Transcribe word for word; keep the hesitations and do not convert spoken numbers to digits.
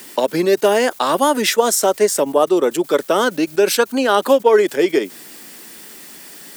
અભિનેતાએ આવા વિશ્વાસ સાથે સંવાદો રજૂ કરતાં દિગ્દર્શકની આંખો પહોળી થઈ ગઈ.